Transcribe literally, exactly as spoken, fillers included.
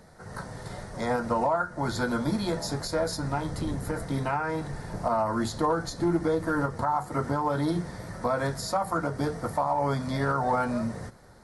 And the Lark was an immediate success in nineteen fifty-nine, uh, restored Studebaker to profitability, but it suffered a bit the following year when